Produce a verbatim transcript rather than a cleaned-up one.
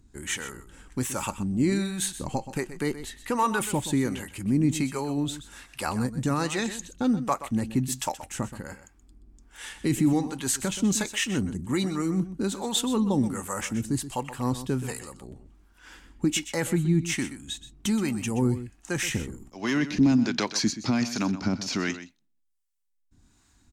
Show with the Hutton News, the Hot Pit Bit, Commander Flossie and her community goals, Galnet Digest and Buck Naked's Top Trucker. If you want the discussion section and the green room, there's also a longer version of this podcast available. Whichever you choose, do enjoy the show. A weary commander docks his python on pad three.